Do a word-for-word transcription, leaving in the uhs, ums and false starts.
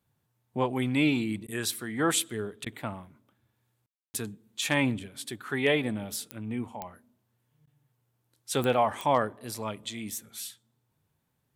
What we need is for your Spirit to come, to change us, to create in us a new heart, so that our heart is like Jesus.